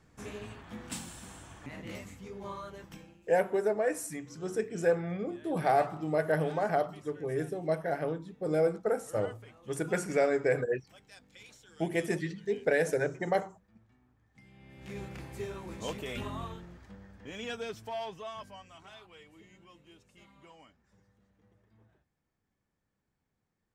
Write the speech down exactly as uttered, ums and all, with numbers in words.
É a coisa mais simples. Se você quiser muito rápido, o macarrão mais rápido que eu conheço é o macarrão de panela de pressão. Se você pesquisar na internet, porque tem gente que tem pressa, né? Porque ma... Ok. Any of this falls off on the highway, we will just keep going.